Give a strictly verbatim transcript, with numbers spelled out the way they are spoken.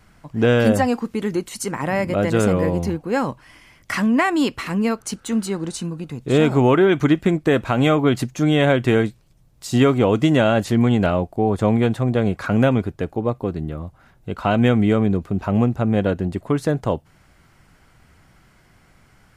네. 긴장의 고삐를 늦추지 말아야겠다는 맞아요. 생각이 들고요. 강남이 방역 집중 지역으로 지목이 됐죠. 예, 그 월요일 브리핑 때 방역을 집중해야 할 대역, 지역이 어디냐 질문이 나왔고 정의견 청장이 강남을 그때 꼽았거든요. 감염 위험이 높은 방문 판매라든지 콜센터